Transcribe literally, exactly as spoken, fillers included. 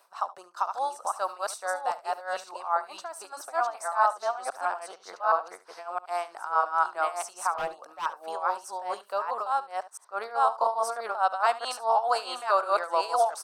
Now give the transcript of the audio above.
helping couples, so make sure that either you are interested in this virgin era, then you just kind of manage your love, and, um, you know, see how that feels. Like, go to a myth, go to your local street club. I mean, always go to your local